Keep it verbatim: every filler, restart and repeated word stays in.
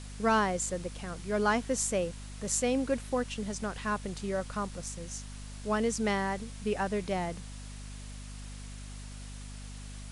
"Rise," said the count, "your life is safe. The same good fortune has not happened to your accomplices. One is mad, the other dead."